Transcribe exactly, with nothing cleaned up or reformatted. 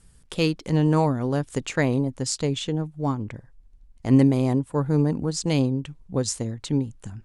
Kate and Honora left the train at the station of Wander, and the man for whom it was named was there to meet them.